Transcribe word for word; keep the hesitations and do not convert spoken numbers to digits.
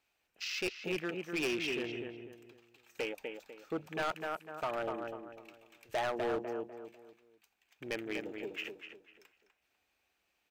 Shader creation failed. Could not find valid memory location.